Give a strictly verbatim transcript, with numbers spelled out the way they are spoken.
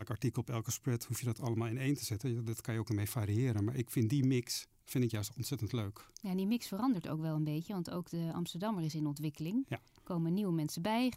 artikel op elke spread hoef je dat allemaal in één te zetten. Dat kan je ook ermee variëren. Maar ik vind die mix vind ik juist ontzettend leuk. Ja, die mix verandert ook wel een beetje. Want ook de Amsterdammer is in ontwikkeling. Ja. Er komen nieuwe mensen bij.